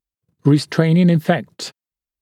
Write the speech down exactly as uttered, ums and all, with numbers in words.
Restraining effect.